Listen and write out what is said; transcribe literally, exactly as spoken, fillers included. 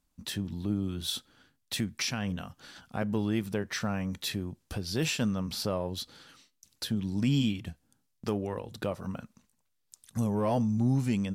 to lose to China. I believe they're trying to position themselves to lead the world government. We're all moving in